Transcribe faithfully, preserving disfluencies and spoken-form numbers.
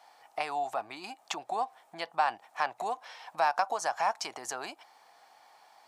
e u và Mỹ, Trung Quốc, Nhật Bản, Hàn Quốc và các quốc gia khác trên thế giới